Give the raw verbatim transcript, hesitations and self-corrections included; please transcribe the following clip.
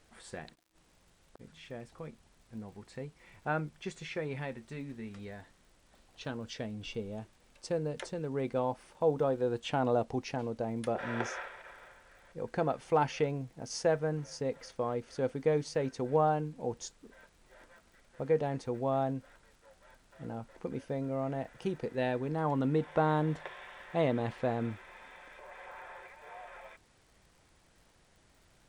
offset, which uh, is quite a novelty. Um, just to show you how to do the uh, channel change here, turn the turn the rig off, hold either the channel up or channel down buttons. It'll come up flashing a seven, six, five. So if we go say to one, or t I'll go down to one, and I'll put my finger on it, keep it there. We're now on the mid band, A M F M.